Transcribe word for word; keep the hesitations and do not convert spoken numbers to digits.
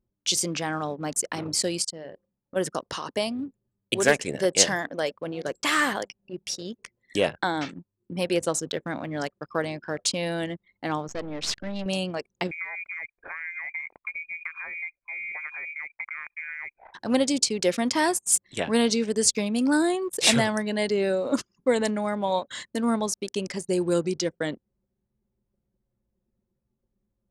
just in general, like I'm so used to, what is it called? Popping? Exactly. What is the yeah. term, like when you like, ah, like you peak. Yeah. Um, maybe it's also different when you're like recording a cartoon and all of a sudden you're screaming. Like I, I'm going to do two different tests. Yeah. We're going to do for the screaming lines sure. and then we're going to do for the normal, the normal speaking, because they will be different